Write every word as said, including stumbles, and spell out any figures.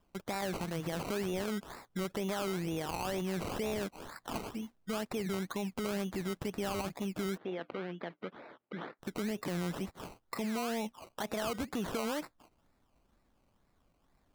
está desarrollado bien, no tenga habilidades, no sé, así, no hay que un complejo, entonces te quiero hablar contigo y quería preguntarte, pues, tú que me conoces, ¿cómo, a través de tus ojos,